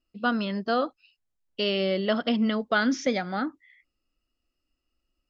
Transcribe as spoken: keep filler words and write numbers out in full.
equipamiento, eh, los snow pants se llama.